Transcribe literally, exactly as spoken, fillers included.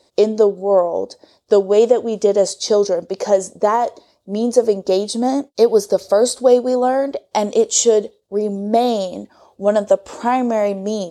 in the world the way that we did as children, because that means of engagement, it was the first way we learned, and it should remain one of the primary means